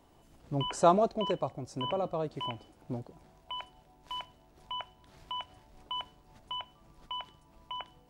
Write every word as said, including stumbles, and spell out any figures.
Donc c'est à moi de compter par contre, ce n'est pas l'appareil qui compte. Donc